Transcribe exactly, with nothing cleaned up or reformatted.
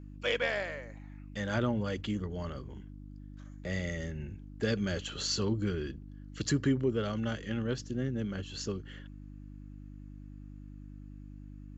baby. And I don't like either one of them. And that match was so good. For two people that I'm not interested in, that match was so